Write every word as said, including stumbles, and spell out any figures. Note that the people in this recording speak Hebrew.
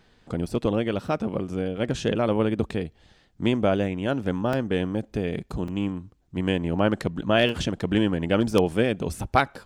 אני עושה אותו על רגל אחת, אבל זה רגע שאלה לבוא להגיד, אוקיי, מי הם בעלי העניין ומה הם באמת קונים ממני, או מה, מקבל, מה הערך שמקבלים ממני, גם אם זה עובד או ספק,